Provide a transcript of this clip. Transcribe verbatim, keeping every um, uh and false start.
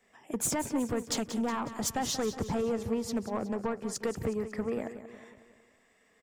It's definitely worth checking out, especially if the pay is reasonable and the work is good for your career.